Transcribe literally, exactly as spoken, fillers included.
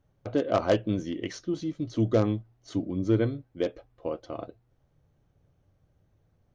erhalten Sie exklusiven Zugang zu unserem Webportal.